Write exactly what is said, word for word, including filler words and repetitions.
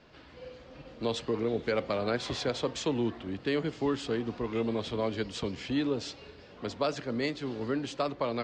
Nosso programa Opera Paraná é sucesso absoluto e tem o reforço aí do Programa Nacional de Redução de Filas, mas basicamente o governo do Estado do Paraná